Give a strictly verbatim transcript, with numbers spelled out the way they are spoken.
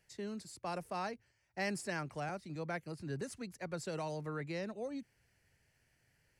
iTunes, Spotify, and SoundCloud. You can go back and listen to this week's episode all over again, or you